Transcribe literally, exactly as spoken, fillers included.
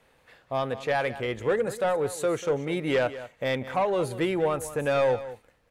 on the chatting cage. We're going to start with social media, and Carlos V wants to know,